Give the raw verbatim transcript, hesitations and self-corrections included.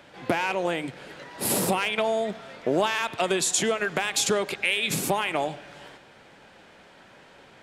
Battling final lap of this two hundred backstroke A final.